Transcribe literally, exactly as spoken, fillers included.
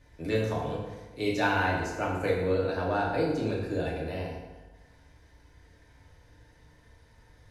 เรื่องของ Agile หรือ Scrum Framework นะครับว่าจริงๆมันคืออะไรกันแน่